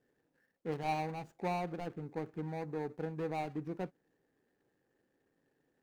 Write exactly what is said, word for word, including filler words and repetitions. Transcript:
Era una squadra che in qualche modo prendeva dei giocatori